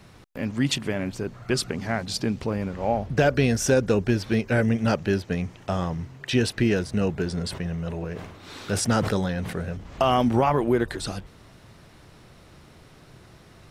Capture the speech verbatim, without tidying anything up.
and reach advantage that Bisping had. Just didn't play in at all. That being said, though, Bisping, I mean, not Bisping, um, G S P has no business being a middleweight. That's not the land for him. Um, Robert Whitaker's odd.